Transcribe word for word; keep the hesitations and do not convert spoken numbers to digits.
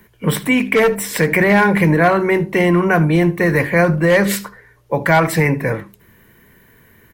Los tickets se crean generalmente en un ambiente de helpdesk o call center.